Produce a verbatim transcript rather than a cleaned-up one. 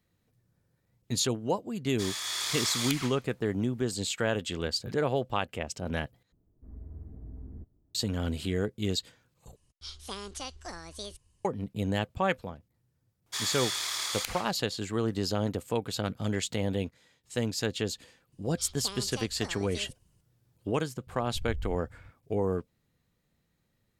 And so what we do is we look at their new business strategy list. I did a whole podcast on that. Thing on here is Santa Claus is important in that pipeline. And so the process is really designed to focus on understanding things such as what's the specific situation? What is the prospect or or